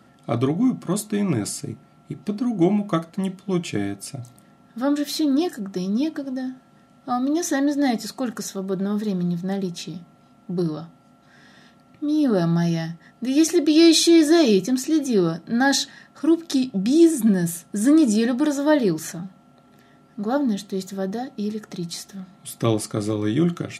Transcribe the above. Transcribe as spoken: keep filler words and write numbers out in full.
а другую просто Инессой. И по-другому как-то не получается. Вам же все некогда и некогда. А у меня, сами знаете, сколько свободного времени в наличии было. Милая моя, да если бы я еще и за этим следила, наш хрупкий бизнес за неделю бы развалился. Главное, что есть вода и электричество. Устало сказала Юлька,